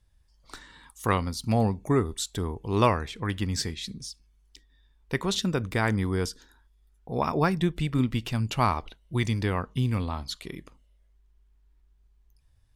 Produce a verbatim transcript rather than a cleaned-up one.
from small groups to large organizations. The question that guided me was, why do people become trapped within their inner landscape?